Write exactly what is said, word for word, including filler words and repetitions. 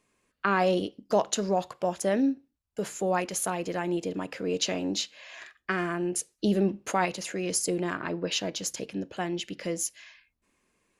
I got to rock bottom before I decided I needed my career change. And even prior to three years sooner, I wish I'd just taken the plunge, because